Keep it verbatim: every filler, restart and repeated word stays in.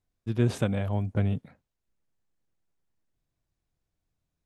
じでしたね、本当に。